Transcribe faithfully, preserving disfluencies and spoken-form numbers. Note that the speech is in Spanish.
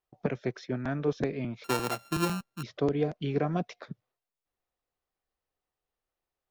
perfeccionándose en geografía, historia y gramática.